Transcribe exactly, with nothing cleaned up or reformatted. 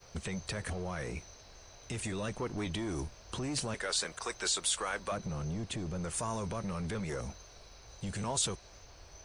Think Tech Hawaii. If you like what we do, please like us and click the subscribe button on YouTube and the follow button on Vimeo. You can also